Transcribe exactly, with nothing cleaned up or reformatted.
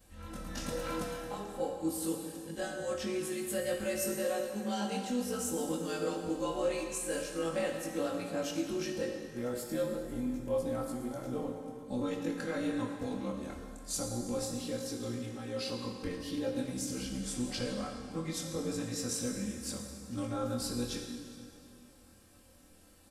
Da uoči izricanja presude Ratku Mladiću za Slobodnu Evropu govori Serge Herc, glavni haški tužitelj. Ovo je tek kraj jednog poglavlja. Samo u Bosni i Hercegovini ima još oko pet hiljada neistraženih slučajeva. Mnogi su povezani sa Srebrenicom, no nadam se da će